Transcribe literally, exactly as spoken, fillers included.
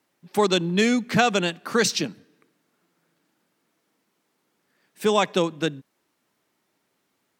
for the new covenant Christian. I feel like the, the